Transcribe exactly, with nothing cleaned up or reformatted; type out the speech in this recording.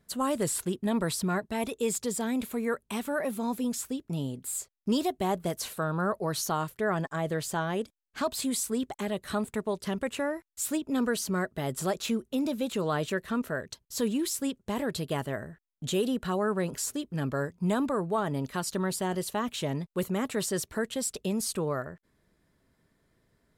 That's why the Sleep Number Smart Bed is designed for your ever-evolving sleep needs. Need a bed that's firmer or softer on either side? Helps you sleep at a comfortable temperature? Sleep Number Smart Beds let you individualize your comfort, so you sleep better together. J D Power ranks Sleep Number number one in customer satisfaction with mattresses purchased in-store.